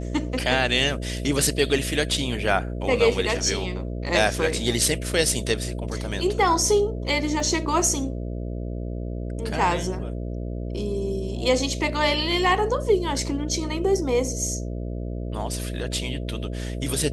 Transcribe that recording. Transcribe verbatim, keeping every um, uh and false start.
Caramba. E você pegou ele filhotinho já? Ou Peguei não? Ele já veio. filhotinho. É, É, foi. filhotinho. E ele sempre foi assim, teve esse comportamento. Então, sim, ele já chegou assim, em casa. Caramba. E, e a gente pegou ele, ele era novinho, acho que ele não tinha nem dois meses. Nossa, filhotinho de tudo. E você